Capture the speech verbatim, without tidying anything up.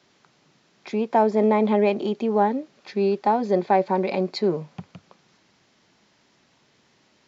three thousand nine hundred and eighty one three thousand five hundred and two